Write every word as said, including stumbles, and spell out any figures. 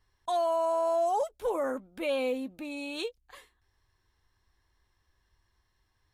Oh, poor baby.